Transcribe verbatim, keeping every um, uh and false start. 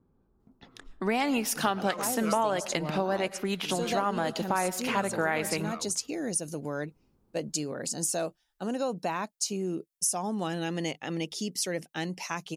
Rani's complex symbolic and poetic regional drama defies categorizing. Not just hearers of the word, but doers. And so I'm going to go back to Psalm one, and I'm going to I'm going to keep sort of unpacking